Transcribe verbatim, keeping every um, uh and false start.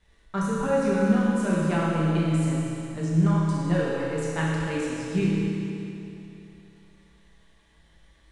I suppose you're not so young and innocent as not to know where this fact places you.